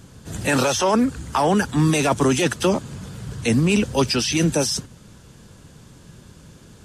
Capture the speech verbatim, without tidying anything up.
en razón a un megaproyecto en mil ochocientas